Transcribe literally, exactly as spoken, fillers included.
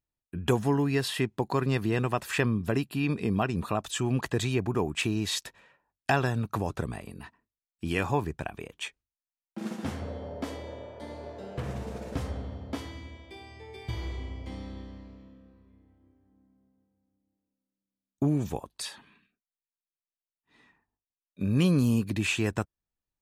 Dovoluje si pokorně věnovat všem velikým i malým chlapcům, kteří je budou číst, Allan Quatermain, jeho vypravěč. Úvod. Nyní, když je ta